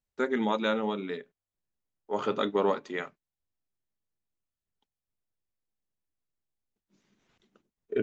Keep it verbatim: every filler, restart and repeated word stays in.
محتاج المعادلة يعني هو اللي واخد أكبر وقت يعني.